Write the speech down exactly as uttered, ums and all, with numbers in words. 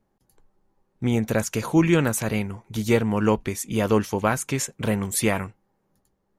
Mientras que Julio Nazareno, Guillermo López y Adolfo Vázquez renunciaron.